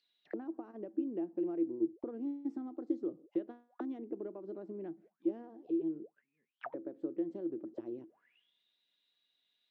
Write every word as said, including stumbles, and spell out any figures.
Kenapa Anda pindah ke lima ribu? Produknya sama persis loh. Saya tanya nih ke beberapa peserta seminar, ya yang ada Pepsodent saya lebih percaya.